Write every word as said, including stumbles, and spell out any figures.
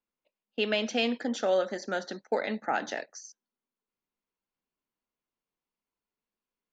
He maintained control of his most important projects.